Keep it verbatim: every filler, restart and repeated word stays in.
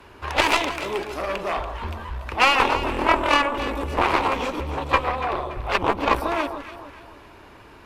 아이고 잘한다. 아, 이런 거 하는 게 이거 잘하는 거 얘도 그렇잖아. 아니 못 들었어?